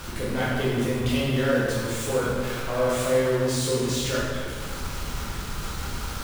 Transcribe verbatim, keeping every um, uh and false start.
Could not get within ten yards before our fire was so destructive.